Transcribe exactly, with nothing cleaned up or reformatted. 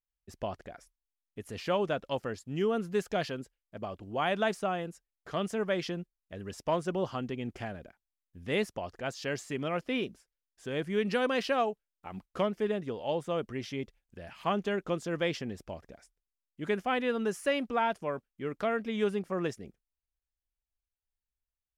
is podcast. It's a show that offers nuanced discussions about wildlife science, conservation, and responsible hunting in Canada. This podcast shares similar themes, so if you enjoy my show, I'm confident you'll also appreciate the Hunter Conservationist podcast. You can find it on the same platform you're currently using for listening.